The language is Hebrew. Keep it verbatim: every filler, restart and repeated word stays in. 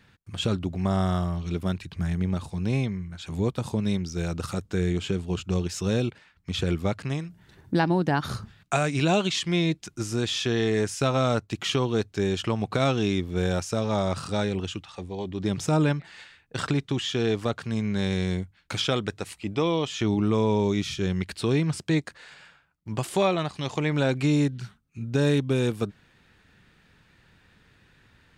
למשל, דוגמה רלוונטית מהימים האחרונים, מהשבועות האחרונים, זה הדחת יושב ראש דואר ישראל, מישאל וקנין. למה הוא דח? העילה הרשמית זה ששר התקשורת שלמה קרעי והשר האחראי על רשות החברות דודי אמסלם, החליטו שווקנין כשל בתפקידו, שהוא לא איש מקצועי מספיק. בפועל אנחנו יכולים להגיד די בוודאות,